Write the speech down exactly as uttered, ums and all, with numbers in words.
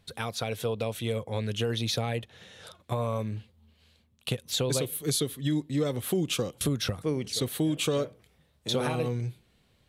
outside of Philadelphia on the Jersey side. Um, so it's like a, it's a you you have a food truck. Food truck. Food truck. It's a food truck. So and, how did um,